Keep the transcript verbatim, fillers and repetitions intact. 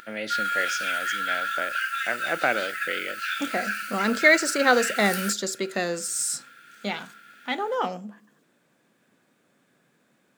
animation person, as you know, but I, I thought it looked pretty good. Okay. Well, I'm curious to see how this ends, just because, yeah, I don't know.